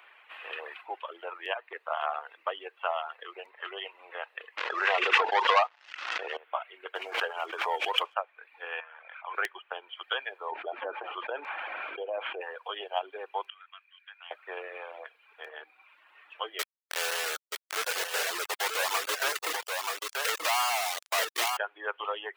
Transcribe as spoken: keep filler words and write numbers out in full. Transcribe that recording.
Kup alderdiak eta baietza euren euren euren aldeko botoa e, ba, independentziaren aldeko bototzat e, aurre ikusten zuten edo planteatzen zuten, beraz e, hoien alde boto eman dutenak e, e, hoiek e, aldeko botoa eman dute, botoa eman dute eta ba, kandidatura horiek